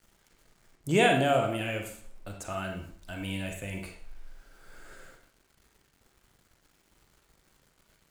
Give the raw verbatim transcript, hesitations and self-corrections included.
Yeah, no, I mean, I have a ton. I mean, I think